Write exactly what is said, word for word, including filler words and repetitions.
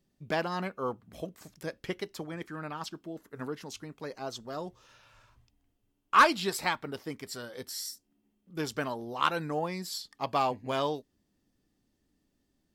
bet on it or hope to pick it to win if you're in an Oscar pool for an original screenplay as well. I just happen to think it's a, it's, there's been a lot of noise about, mm-hmm. well,